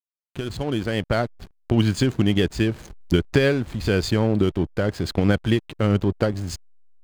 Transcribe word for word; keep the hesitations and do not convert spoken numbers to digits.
quels sont les impacts positifs ou négatifs de telle fixation de taux de taxe? Est-ce qu'on applique un taux de taxe